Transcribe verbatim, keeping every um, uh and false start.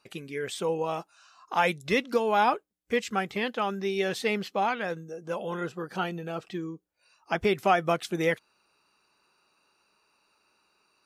hiking gear. So uh, I did go out, pitch my tent on the uh, same spot, and the, the owners were kind enough to. I paid five bucks for the extra.